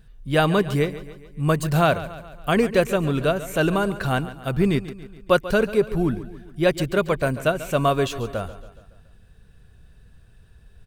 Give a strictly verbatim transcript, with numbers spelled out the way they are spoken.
यामध्ये मझधार आणि त्याचा मुलगा सलमान खान अभिनीत पत्थर के फूल या चित्रपटांचा समावेश होता.